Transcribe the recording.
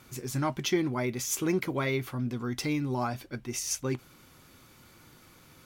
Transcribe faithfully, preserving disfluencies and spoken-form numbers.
as an opportune way to slink away from the routine life of this sleep.